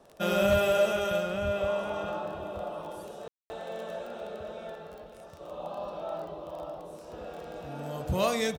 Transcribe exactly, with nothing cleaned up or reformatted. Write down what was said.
پای